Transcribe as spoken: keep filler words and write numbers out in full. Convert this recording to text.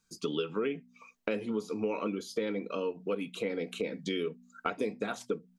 delivery, and he was more understanding of what he can and can't do. I think that's the